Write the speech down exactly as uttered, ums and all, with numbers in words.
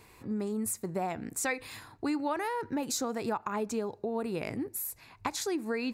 means for them. So we want to make sure that your ideal audience actually read